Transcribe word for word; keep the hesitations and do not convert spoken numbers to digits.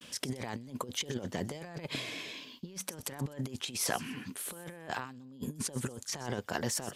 Deschiderea negocierilor de aderare este o treabă decisă. Fără a numi însă vreo țară care s-ar